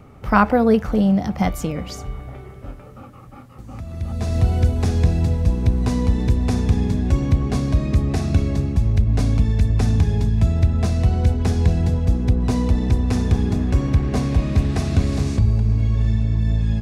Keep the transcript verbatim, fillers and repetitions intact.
Properly clean a pet's ears.